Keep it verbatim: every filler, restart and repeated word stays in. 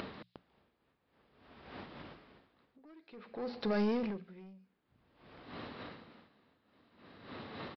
Горький вкус твоей любви.